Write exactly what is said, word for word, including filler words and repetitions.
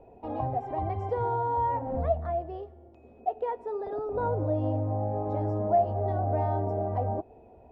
And your best friend next door. Hi, Ivy. It gets a little lonely, just waiting around. I